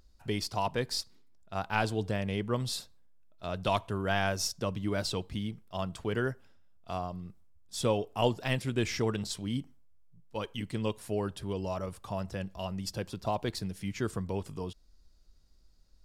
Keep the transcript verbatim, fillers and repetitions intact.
based topics, uh, as will Dan Abrams, uh, Doctor Raz W S O P on Twitter. Um, so I'll answer this short and sweet, but you can look forward to a lot of content on these types of topics in the future from both of those.